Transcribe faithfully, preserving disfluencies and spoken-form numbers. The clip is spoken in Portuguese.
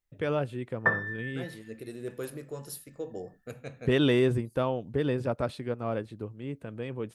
pela dica, mano. E Imagina, querido, e depois me conta se ficou bom. beleza, então, beleza, já tá chegando a hora de dormir também. Vou